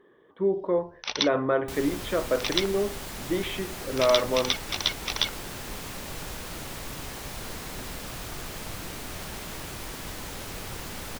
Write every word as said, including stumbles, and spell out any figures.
Tuko, la malfeliĉa patrino, viŝis larmon.